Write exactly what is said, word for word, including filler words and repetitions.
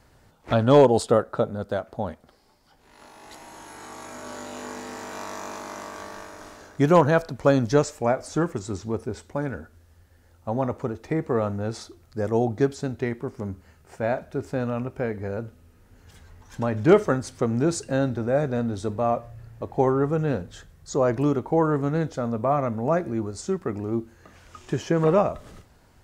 I know it'll start cutting at that point. You don't have to plane just flat surfaces with this planer. I want to put a taper on this, that old Gibson taper from fat to thin on the peg head. My difference from this end to that end is about a quarter of an inch. So I glued a quarter of an inch on the bottom lightly with super glue to shim it up.